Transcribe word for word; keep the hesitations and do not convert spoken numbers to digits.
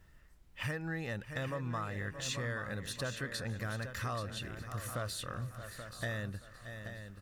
Henry and Emma Meyer, Chair in Obstetrics and Gynecology, Professor, and